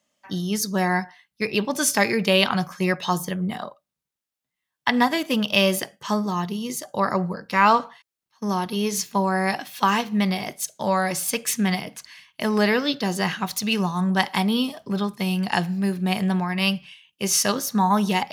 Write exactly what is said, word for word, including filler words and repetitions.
ease where you're able to start your day on a clear, positive note. Another thing is Pilates or a workout. Pilates for five minutes or six minutes. It literally doesn't have to be long, but any little thing of movement in the morning is so small, yet